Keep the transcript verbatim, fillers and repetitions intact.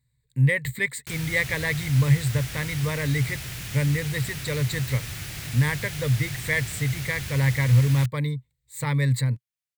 Netflix इन्डियाका लागि महेश दत्तानीद्वारा लिखित र निर्देशित चलचित्र नाटक द बिग फ्याट सिटीका कलाकारहरूमा पनि सामेल छन्।